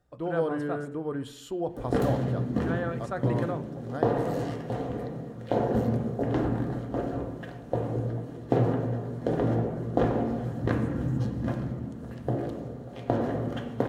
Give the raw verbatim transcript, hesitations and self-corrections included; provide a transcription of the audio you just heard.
Då var, det ju, då var det ju så pass raka. Nej, jag exakt var, likadant. Nej.